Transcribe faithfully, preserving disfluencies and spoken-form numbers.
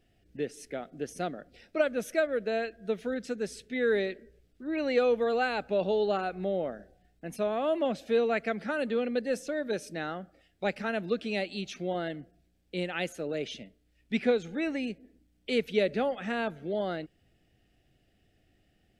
this, this summer. But I've discovered that the fruits of the Spirit really overlap a whole lot more. And so I almost feel like I'm kind of doing them a disservice now by kind of looking at each one in isolation. Because really, if you don't have one,